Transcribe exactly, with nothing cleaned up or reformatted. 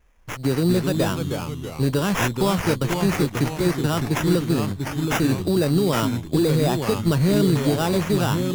סגרים לבדם. נדרש כוח יבשתי של צוותי קרב משולבים, שידעו לנוע ולהיעקף מהר מזירה לזירה.